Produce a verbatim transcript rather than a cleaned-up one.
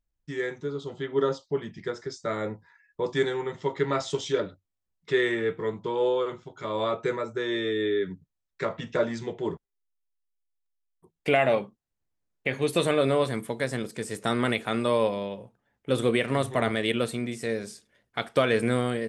presidentes o son figuras políticas que están o tienen un enfoque más social que de pronto enfocado a temas de capitalismo puro. Claro, que justo son los nuevos enfoques en los que se están manejando los gobiernos para Ujú. medir los índices actuales, ¿no?